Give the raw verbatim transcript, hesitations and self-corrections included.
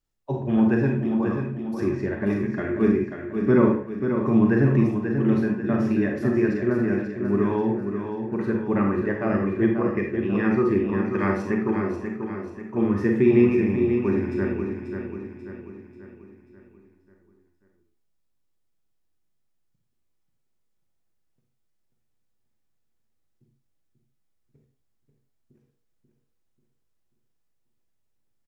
O cómo te sentís, bueno, sí, si era calificar, pues, pero, pero cómo te sentís, cómo te sentís, lo, sent- lo hacía, sentías que lo hacías puro, por ser puramente académico y porque tenías o si encontraste como, como ese feeling, en, pues, hacer, pues, hacer, pues, hacer, pues, hacer, pues, hacer, pues, hacer, pues, hacer.